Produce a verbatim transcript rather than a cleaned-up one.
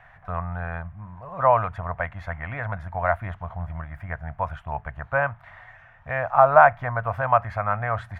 τον ε, ρόλο της Ευρωπαϊκής Αγγελίας με τις δικογραφίες που έχουν δημιουργηθεί για την υπόθεση του ΟΠΕΚΕΠΕ, ε, αλλά και με το θέμα της ανανέωσης της